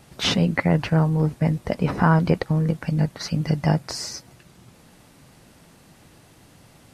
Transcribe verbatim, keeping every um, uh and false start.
Such a gradual movement that he found it only by noticing the dots.